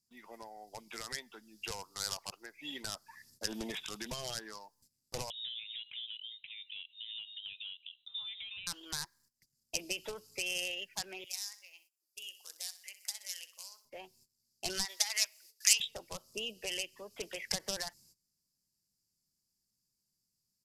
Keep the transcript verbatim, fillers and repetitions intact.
dicono continuamente ogni giorno, è la Farnesina, è il ministro Di Maio, però... Mamma e di tutti i familiari dico di applicare le cose e mandare il più presto possibile tutti i pescatori a